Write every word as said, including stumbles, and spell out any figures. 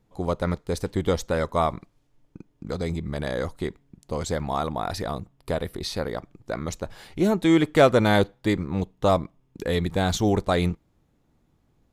kuva tämmöistä tytöstä, joka jotenkin menee johonkin toiseen maailmaan, ja siellä on Carrie Fisher ja tämmöistä. Ihan tyylikkäältä näytti, mutta ei mitään suurta in...